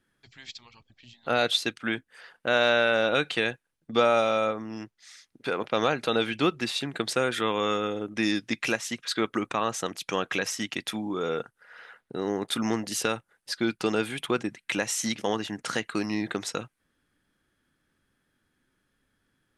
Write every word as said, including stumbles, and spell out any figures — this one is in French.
Je sais plus, justement, je me rappelle plus du nom. Ah, tu sais plus. Euh, ok. Bah, hum, pas pas mal. T'en as vu d'autres des films comme ça, genre euh, des, des classiques, parce que Le Parrain c'est un petit peu un classique et tout. Euh, on- tout le monde dit ça. Est-ce que t'en as vu toi des, des classiques, vraiment des films très connus comme ça?